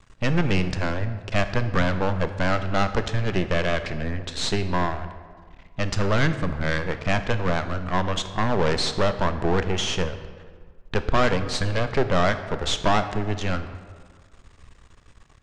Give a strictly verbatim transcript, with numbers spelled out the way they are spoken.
In the meantime, Captain Bramble had found an opportunity that afternoon to see Maud, and to learn from her that Captain Rattlin almost always slept on board his ship, departing soon after dark for the spot through the jungle.